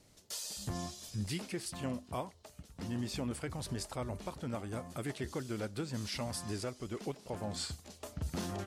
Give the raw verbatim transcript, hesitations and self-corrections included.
dix questions A, une émission de Fréquence Mistral en partenariat avec l'école de la deuxième chance des Alpes de Haute-Provence.